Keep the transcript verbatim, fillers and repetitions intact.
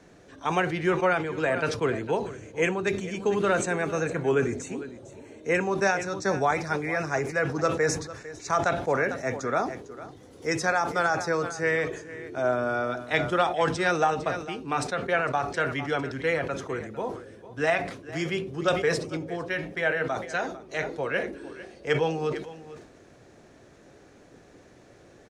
আমার ভিডিওর পরে আমি ওগুলো অ্যাটাচ করে দিব। এর মধ্যে কি কি কবুতর আছে আমি আপনাদেরকে বলে দিচ্ছি। এর মধ্যে আছে হচ্ছে white Hungarian high flyer Budapest সাত আট পরের এক জোড়া। এছাড়া আপনার আছে হচ্ছে এক জোড়া অরিজিনাল লাল পাত্তি মাস্টার পেয়ার আর বাচ্চার ভিডিও আমি দুটাই অ্যাটাচ করে দিব। ব্ল্যাক ভিভিক বুদাপেস্ট ইম্পোর্টেড পেয়ারের বাচ্চা এক পরের, এবং